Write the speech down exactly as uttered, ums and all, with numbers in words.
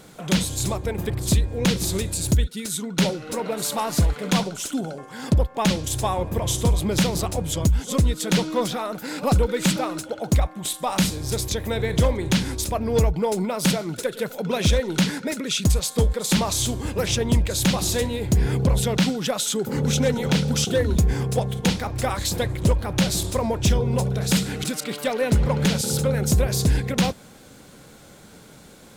Dost zmaten fikci ulic, lici zpětí s rudou. Problém svázal krvavou stuhou. Pod parou spál prostor, zmizel za obzor. Zornice do kořán, hladový štán. Po okapu spásy, ze střech nevědomí spadnul rovnou na zem, teď je v obležení. Nejbližší cestou krz masu, lešením ke spasení. Prozřel k úžasu, už není odpuštění. Pod po kapkách stek do kapes, promočil notes. Vždycky chtěl jen progres, byl jen stres, krvav